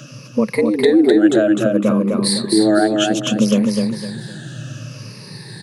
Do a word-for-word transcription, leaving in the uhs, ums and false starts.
What can what you do in return for the diamonds you are anxious to possess?